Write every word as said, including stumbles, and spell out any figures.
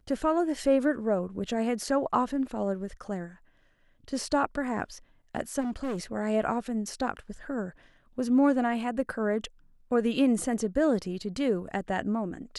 to follow the favorite road which I had so often followed with Clara, to stop perhaps at some place where I had often stopped with her, was more than I had the courage or the insensibility to do at that moment.